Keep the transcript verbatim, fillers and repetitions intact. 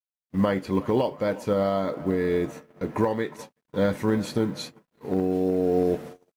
made to look a lot better with a grommet, uh, for instance, or